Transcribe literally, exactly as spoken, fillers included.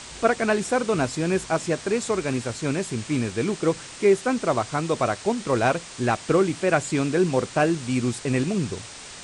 para canalizar donaciones hacia tres organizaciones sin fines de lucro que están trabajando para controlar la proliferación del mortal virus en el mundo.